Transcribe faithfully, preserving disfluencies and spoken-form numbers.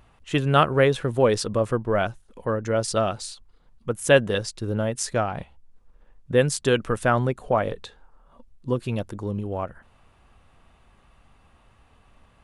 She did not raise her voice above her breath or address us, but said this to the night sky, then stood profoundly quiet, looking at the gloomy water.